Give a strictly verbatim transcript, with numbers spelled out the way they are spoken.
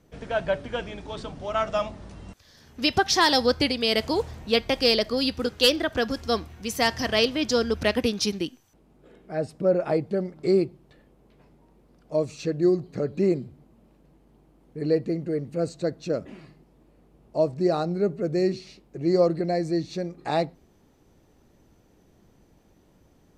గట్టిగా దీనికోసం పోరాడదాం. విపక్షాల ఒత్తిడి మేరకు ఎట్టకేలకు ఇప్పుడు కేంద్ర ప్రభుత్వం విశాఖ రైల్వే జోన్ను ప్రకటించింది. As per item eight of schedule thirteen relating to infrastructure of the Andhra Pradesh Reorganization Act